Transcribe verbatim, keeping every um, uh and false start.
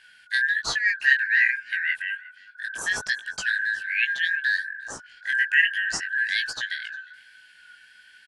I'm not sure about a very, however, one system determines range unknowns, and the breakers have an extra name.